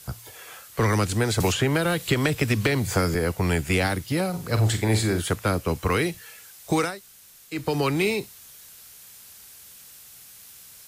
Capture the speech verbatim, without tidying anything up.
προγραμματισμένες από σήμερα και μέχρι και την Πέμπτη θα έχουν διάρκεια. Έχουν ξεκινήσει στις επτά το πρωί. Κουράγιο, υπομονή.